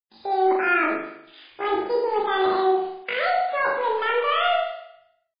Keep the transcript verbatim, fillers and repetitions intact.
to, um, when speaking with them is, I don't remember